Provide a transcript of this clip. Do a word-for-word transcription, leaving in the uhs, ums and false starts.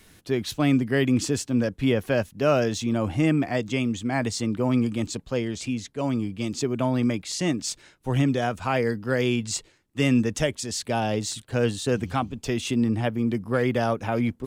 To explain the grading system that P F F does, you know, him at James Madison going against the players he's going against, it would only make sense for him to have higher grades than the Texas guys because of the competition and having to grade out how you